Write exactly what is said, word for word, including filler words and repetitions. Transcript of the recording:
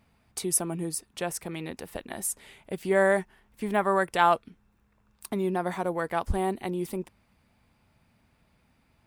to someone who's just coming into fitness. If you're, if you've never worked out and you've never had a workout plan and you think